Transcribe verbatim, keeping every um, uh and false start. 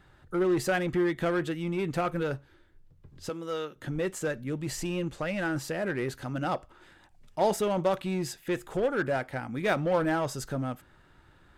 early signing period coverage that you need and talking to some of the commits that you'll be seeing playing on Saturdays coming up. Also on Bucky's fifth quarter dot com, we got more analysis coming up.